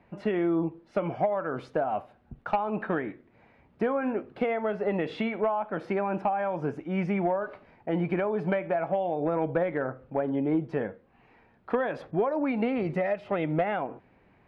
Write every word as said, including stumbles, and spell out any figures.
To some harder stuff, concrete. Doing cameras into sheetrock or ceiling tiles is easy work, and you can always make that hole a little bigger when you need to. Chris, what do we need to actually mount